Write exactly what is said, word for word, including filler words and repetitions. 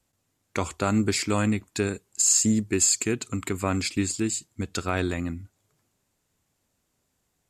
Doch dann beschleunigte Seabiscuit und gewann schließlich mit drei Längen.